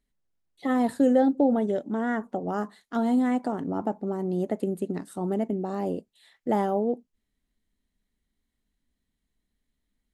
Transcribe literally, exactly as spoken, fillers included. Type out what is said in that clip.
ใช่คือเรื่องปูมาเยอะมากแต่ว่าเอาง่ายๆก่อนว่าแบบประมาณนี้แต่จริงๆอ่ะเขาไม่ได้เป็นใบ้แล้ว